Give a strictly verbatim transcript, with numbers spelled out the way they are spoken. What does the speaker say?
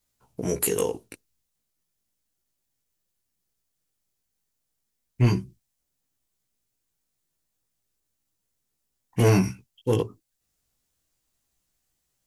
思うけど。うん。うん。そう。